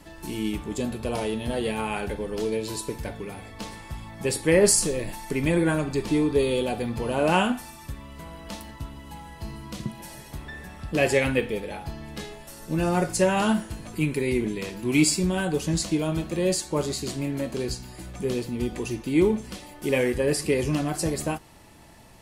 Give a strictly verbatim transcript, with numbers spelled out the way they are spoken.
i pujant tota la Gallinera ja el recorregut és espectacular. Després, eh, primer gran objectiu de la temporada, la Gegant de Pedra. Una marxa increïble, duríssima, dos-cents quilòmetres, quasi sis mil metres de desnivell positiu, i la veritat és que és una marxa que està